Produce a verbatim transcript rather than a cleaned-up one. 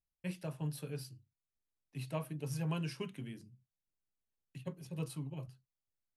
Recht davon zu essen. Ich darf ihn, das ist ja meine Schuld gewesen. Ich habe es ja dazu gebracht.